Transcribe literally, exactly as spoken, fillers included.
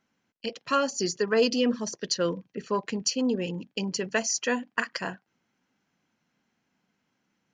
It passes the Radium Hospital before continuing into Vestre Aker.